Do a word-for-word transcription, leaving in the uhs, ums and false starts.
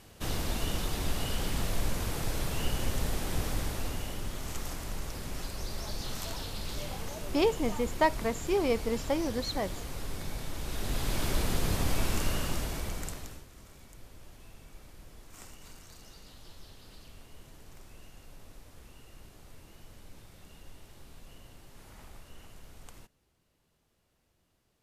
Песня здесь так красиво, я перестаю дышать.